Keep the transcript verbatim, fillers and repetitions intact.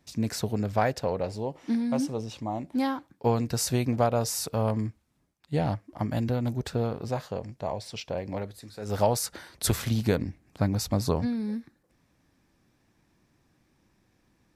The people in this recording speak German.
die nächste Runde weiter oder so. Mhm. Weißt du, was ich meine? Ja. Und deswegen war das, ähm, ja, am Ende eine gute Sache, da auszusteigen oder beziehungsweise rauszufliegen, sagen wir es mal so. Mhm.